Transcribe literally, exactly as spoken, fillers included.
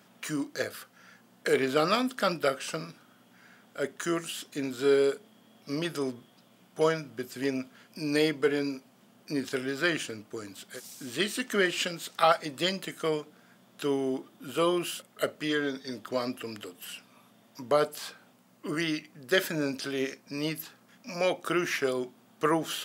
Q F. A resonant conduction occurs in the middle point between neighboring neutralization points. These equations are identical to those appearing in quantum dots. But we definitely need more crucial proofs